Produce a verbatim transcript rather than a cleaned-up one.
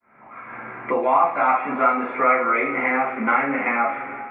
The loft options on this driver are eight and a half, nine and a half,